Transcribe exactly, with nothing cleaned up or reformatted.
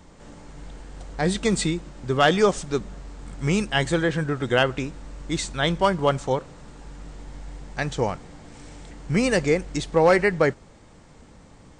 As you can see, the value of the mean acceleration due to gravity is nine point one four and so on. Mean again is provided by